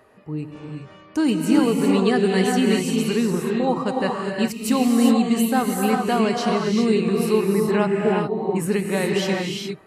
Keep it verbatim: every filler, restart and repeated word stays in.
То и дело до меня доносились взрывы хохота, и в темные небеса взлетал очередной иллюзорный дракон, изрыгающий